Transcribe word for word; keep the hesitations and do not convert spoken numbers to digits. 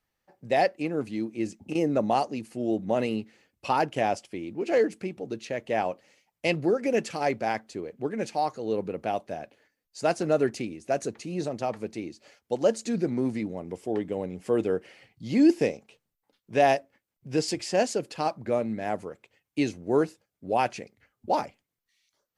that interview is in the Motley Fool Money podcast feed, which I urge people to check out. And we're going to tie back to it. We're going to talk a little bit about that. So that's another tease. That's a tease on top of a tease. But let's do the movie one before we go any further. You think that the success of Top Gun Maverick is worth watching? Why?